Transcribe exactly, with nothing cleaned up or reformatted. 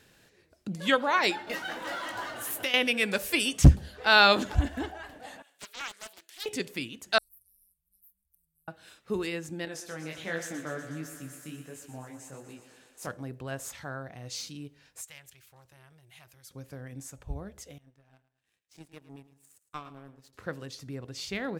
You're right. Standing in the feet of feet uh, who is ministering at Harrisonburg U C C this morning. So we certainly bless her as she stands before them, and Heather's with her in support. And uh, she's given me this honor and this privilege to be able to share with